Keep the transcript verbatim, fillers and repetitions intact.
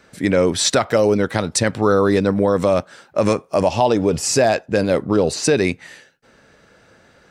you know, stucco and they're kind of temporary and they're more of a of a of a Hollywood set than a real city.